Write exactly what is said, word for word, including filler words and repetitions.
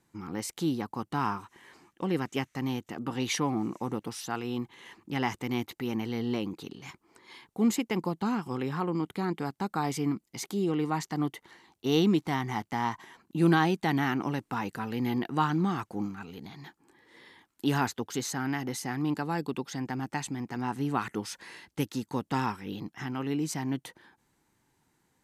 Leski ja Cotard olivat jättäneet Brichon odotussaliin ja lähteneet pienelle lenkille. Kun sitten Cotard oli halunnut kääntyä takaisin, Ski oli vastannut, ei mitään hätää, juna ei tänään ole paikallinen, vaan maakunnallinen. Ihastuksissaan nähdessään, minkä vaikutuksen tämä täsmentämä vivahdus teki Cotardiin, hän oli lisännyt,